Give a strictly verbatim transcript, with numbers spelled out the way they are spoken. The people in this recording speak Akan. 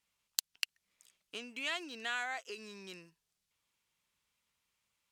Ndua nyinara enyinyin.